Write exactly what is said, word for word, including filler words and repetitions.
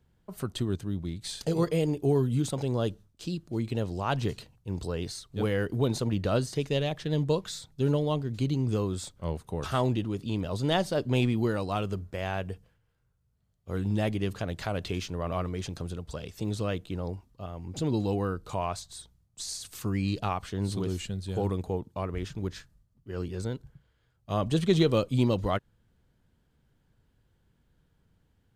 for two or three weeks. Or and or use something like Keep, where you can have logic in place, yep. where when somebody does take that action in books, they're no longer getting those oh, of course. pounded with emails. And that's maybe where a lot of the bad or negative kind of connotation around automation comes into play. Things like, you know, um, some of the lower costs, free options Solutions, with yeah. quote unquote automation, which really isn't. Um, just because you have an email broadcast